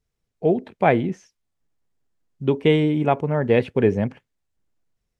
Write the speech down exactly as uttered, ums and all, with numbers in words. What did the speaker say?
outro país do que ir lá pro Nordeste, por exemplo.